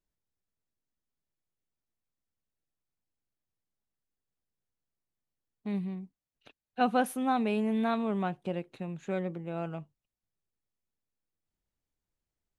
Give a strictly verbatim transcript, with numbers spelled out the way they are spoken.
Hı hı. Kafasından, beyninden vurmak gerekiyormuş. Öyle biliyorum.